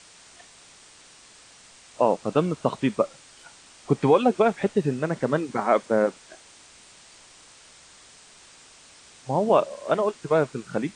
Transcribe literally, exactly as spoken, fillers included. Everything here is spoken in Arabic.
اه فده من التخطيط بقى. كنت بقول لك بقى في حته ان انا كمان بع... ب... ما هو انا قلت بقى في الخليج